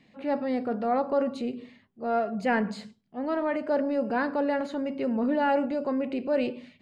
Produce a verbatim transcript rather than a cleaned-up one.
रखापी एक दल करुच्ची जांच। अंगनवाड़ी कर्मी और गाँ कल्याण समिति और महिला आरोग्य कमिटी परी